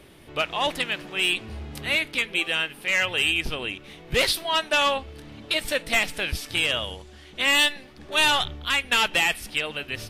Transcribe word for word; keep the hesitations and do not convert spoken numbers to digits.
But ultimately, it can be done fairly easily. This one, though, it's a test of skill. And, well, I'm not that skilled at this